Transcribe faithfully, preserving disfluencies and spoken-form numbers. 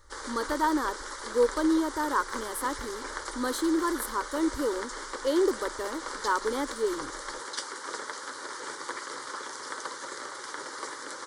मतदानात गोपनीयता राखण्यासाठी मशीनवर झाकण ठेवून एंड बटण दाबण्यात येईल.